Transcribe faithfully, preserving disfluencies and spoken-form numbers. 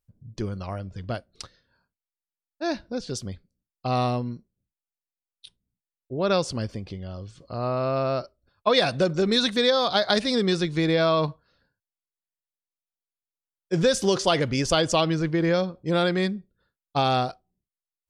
doing the R M thing, but eh, that's just me. Um, what else am I thinking of? Uh, oh yeah, the the music video. I, I think the music video. This looks like a B-side song music video. You know what I mean? Uh,